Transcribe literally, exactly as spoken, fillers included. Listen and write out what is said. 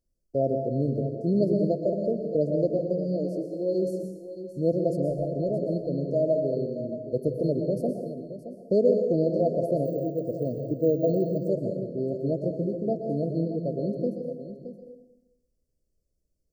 Te la recomiendo. Tiene una segunda parte, pero la segunda parte no es, es, no es relacionada con la primera, únicamente habla del efecto mariposa, pero con otra persona, otro tipo de persona, tipo de Family Transformers, porque las primeras tres películas tenían los mismos protagonistas,